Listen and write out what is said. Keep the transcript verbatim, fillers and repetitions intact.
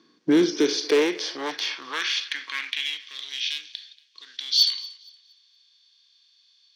Thus, the states which wished to continue prohibition could do so.